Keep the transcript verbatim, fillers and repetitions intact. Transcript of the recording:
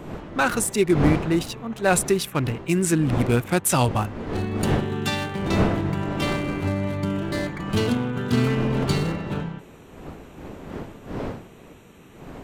Mach es dir gemütlich und lass dich von der Inselliebe verzaubern.